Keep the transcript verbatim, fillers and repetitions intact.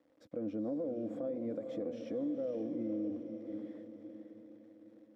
sprężynował, fajnie tak się rozciągał i